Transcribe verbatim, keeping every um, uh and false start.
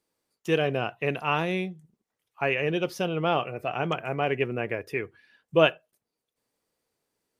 Did I not? And I, I ended up sending him out, and I thought I might, I might have given that guy two, but